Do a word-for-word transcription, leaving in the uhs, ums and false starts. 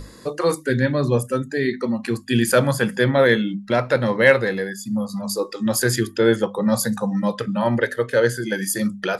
Nosotros tenemos bastante, como que utilizamos el tema del plátano verde, le decimos nosotros. No sé si ustedes lo conocen con otro nombre, creo que a veces le dicen